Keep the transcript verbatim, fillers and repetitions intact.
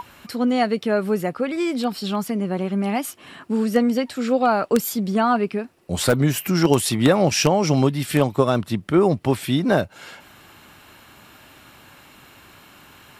Tournez avec euh, vos acolytes, Jean-Philippe Janssen et Valérie Mérès. Vous vous amusez toujours euh, aussi bien avec eux? On s'amuse toujours aussi bien, on change, on modifie encore un petit peu, on peaufine.